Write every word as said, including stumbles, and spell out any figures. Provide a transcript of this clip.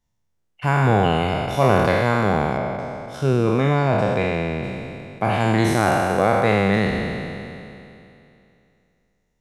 ห้าหมอพอหลังจากห้าหมอคือไม่ว่าจะเป็นประธานบริษัทหรือว่าเป็น